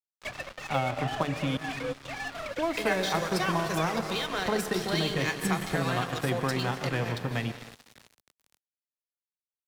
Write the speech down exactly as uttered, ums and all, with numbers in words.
uh, for twenty. Warfare after the Miles Morales, PlayStation make a huge turn on that if they bring that available for many.